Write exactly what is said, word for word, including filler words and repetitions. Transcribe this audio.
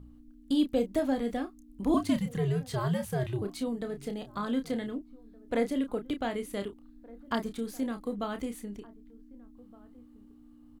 ఈ పెద్ద వరద భూచరిత్రలో చాలాసార్లు వచ్చి ఉండవచ్చనే ఆలోచనను ప్రజలు కొట్టిపారేశారు. అది చూసి నాకు బాధేసింది.